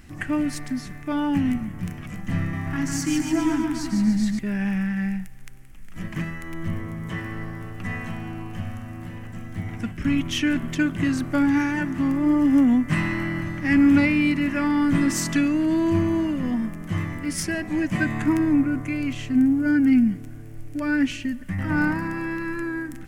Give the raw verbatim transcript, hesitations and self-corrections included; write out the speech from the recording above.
Coast is falling, I see rocks in the sky. The preacher took his Bible and laid it on the stool. He said, with the congregation running, why should I